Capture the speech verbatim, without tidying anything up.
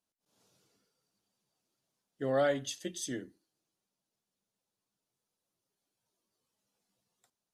Your age fits you.